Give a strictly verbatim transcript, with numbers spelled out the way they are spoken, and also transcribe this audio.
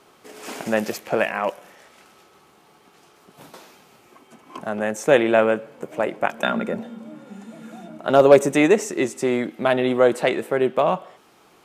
and then just pull it out. And then slowly lower the plate back down again. Another way to do this is to manually rotate the threaded bar.